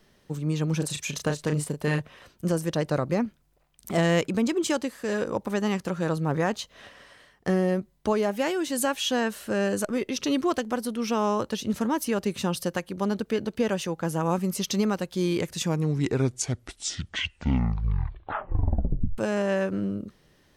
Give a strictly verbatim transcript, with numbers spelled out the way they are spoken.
mówi mi, że muszę coś przeczytać, to niestety zazwyczaj to robię. I będziemy dzisiaj o tych opowiadaniach trochę rozmawiać. Pojawiają się zawsze w... Jeszcze nie było tak bardzo dużo też informacji o tej książce takiej, bo ona dopiero, dopiero się ukazała, więc jeszcze nie ma takiej, jak to się ładnie mówi, recepcji czytelnika.